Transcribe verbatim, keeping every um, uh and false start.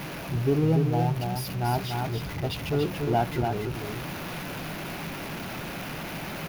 William Monks matched with Hester Latterly.